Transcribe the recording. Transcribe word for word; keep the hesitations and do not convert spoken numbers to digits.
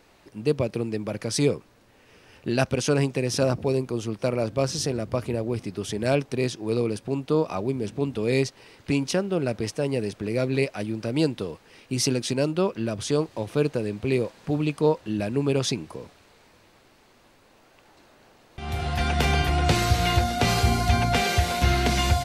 de patrón de embarcación. Las personas interesadas pueden consultar las bases en la página web institucional doble u doble u doble u punto agüimes punto es, pinchando en la pestaña desplegable Ayuntamiento y seleccionando la opción Oferta de empleo público, la número cinco.